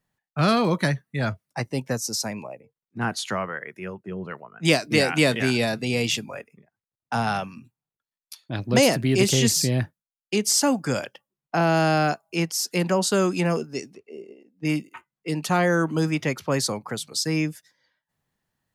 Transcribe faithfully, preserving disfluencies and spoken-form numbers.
Oh, okay. Yeah. I think that's the same lady. Not Strawberry, the old, the older woman. Yeah, the, yeah, yeah, yeah. the uh, the Asian lady. Yeah. Um, that looks man, to be the it's case, just, yeah. It's so good. Uh, it's and also, you know, the the entire movie takes place on Christmas Eve.